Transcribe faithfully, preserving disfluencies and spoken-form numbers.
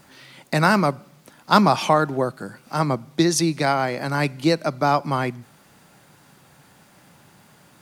And I'm a, I'm a hard worker. I'm a busy guy, and I get about my